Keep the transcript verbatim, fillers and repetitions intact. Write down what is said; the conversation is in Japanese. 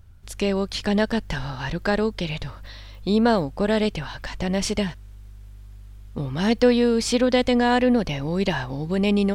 つけを聞かなかったは悪かろうけれど、今怒られては形なしだ。お前という後ろ盾があるのでおいら大船に乗